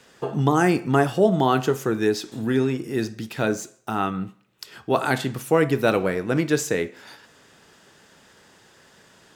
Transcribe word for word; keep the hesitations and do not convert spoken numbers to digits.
My my whole mantra for this really is because, um, well, actually, before I give that away, let me just say,